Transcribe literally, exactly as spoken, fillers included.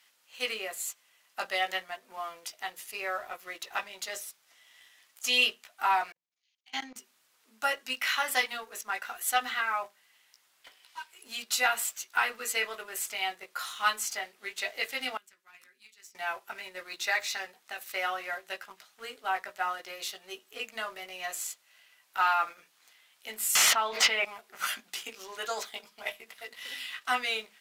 hideous abandonment wound and fear of, re I mean, just deep. Um, and, but because I knew it was my cause, somehow you just, I was able to withstand the constant reject. If anyone's a writer, you just know, I mean, the rejection, the failure, the complete lack of validation, the ignominious, um, insulting, belittling way that, I mean,